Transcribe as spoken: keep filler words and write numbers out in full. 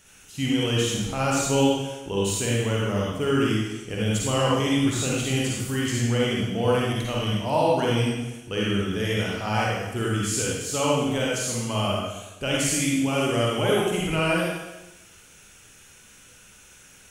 Accumulation possible, low staying right around thirty, and then tomorrow eighty percent chance of freezing rain in the morning, becoming all rain later in the day, and a high of thirty-six. So we've got some uh, dicey weather on the way. We'll keep an eye on it.